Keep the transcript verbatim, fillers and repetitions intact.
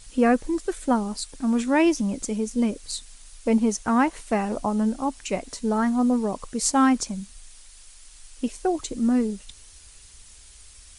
He opened the flask and was raising it to his lips, when his eye fell on an object lying on the rock beside him. He thought it moved.